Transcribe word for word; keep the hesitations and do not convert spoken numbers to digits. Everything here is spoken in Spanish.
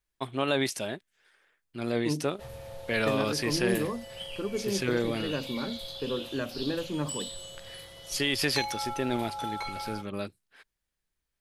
No, no la he visto, ¿eh? No la he Mm, visto, Te la pero sí se, recomiendo. Creo que sí tiene se ve tres bueno. entregas más, pero la primera es una joya. Sí, sí es cierto, sí tiene más películas, es verdad.